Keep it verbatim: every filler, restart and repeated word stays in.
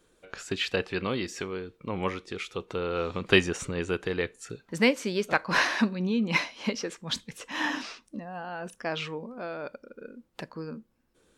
сочетать вино, если вы, ну, можете что-то тезисное из этой лекции. Знаете, есть такое мнение, я сейчас, может быть, скажу такую